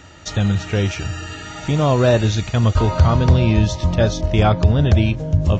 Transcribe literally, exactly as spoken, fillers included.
Demonstration. Phenol red is a chemical commonly used to test the alkalinity of